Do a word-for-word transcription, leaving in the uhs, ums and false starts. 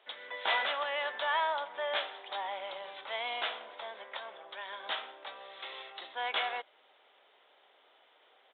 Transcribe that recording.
Funny way about this life, things tend to come around, just like every